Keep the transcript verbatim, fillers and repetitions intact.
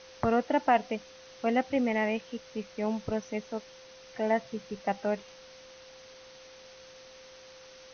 Por otra parte, fue la primera vez que existió un proceso clasificatorio.